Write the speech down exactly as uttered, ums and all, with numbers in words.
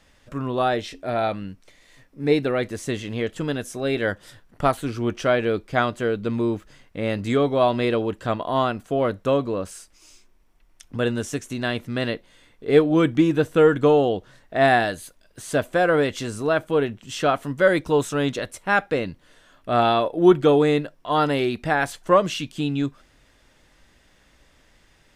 Bruno Lage um, made the right decision here. Two minutes later, Paços would try to counter the move, and Diogo Almeida would come on for Douglas. But in the sixty-ninth minute, it would be the third goal as Seferovic's left-footed shot from very close range, a tap-in, uh, would go in on a pass from Chiquinho.